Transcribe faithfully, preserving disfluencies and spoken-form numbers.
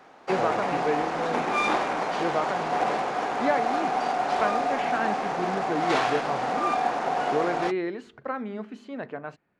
Exatamente. Exatamente. E aí, para não deixar esses guris aí a ver sozinhos, eu levei eles para minha oficina, que é na